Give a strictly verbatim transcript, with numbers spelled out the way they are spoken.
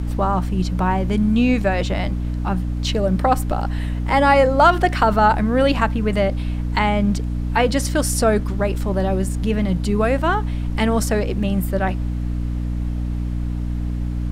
worthwhile for you to buy the new version of Chill and Prosper. And I love the cover. I'm really happy with it, and I just feel so grateful that I was given a do-over, and also it means that I